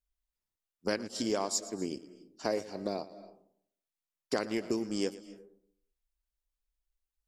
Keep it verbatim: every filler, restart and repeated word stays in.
When he asked me, "Hi Hannah, can you do me a